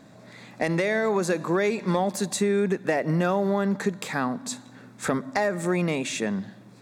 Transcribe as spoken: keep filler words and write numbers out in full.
And there was a great multitude that no one could count, from every nation